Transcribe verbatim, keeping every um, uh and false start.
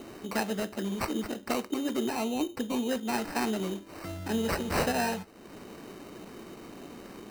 gather the police and said, take me with him, I want to be with my family. And this is uh,